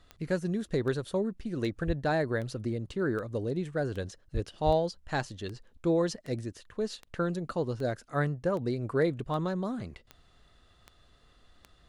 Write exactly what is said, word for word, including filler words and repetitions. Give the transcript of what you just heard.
because the newspapers have so repeatedly printed diagrams of the interior of the lady's residence that its halls, passages, doors, exits, twists, turns, and cul-de-sacs are indelibly engraved upon my mind.